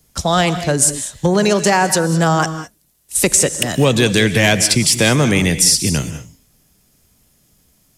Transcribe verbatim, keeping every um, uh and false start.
decline because millennial dads are not fix-it men. Well, did their dads teach them? I mean, it's, you know...